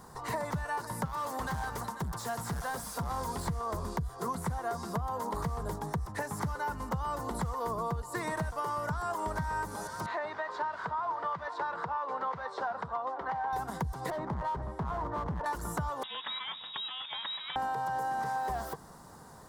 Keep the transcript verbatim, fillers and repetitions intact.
هی برقصانم چتر دستاتو رو سرم باو کنم حس کنم با تو زیر بارانم هی بچرخون و بچرخون و بچرخونم هی برقصان و برقصان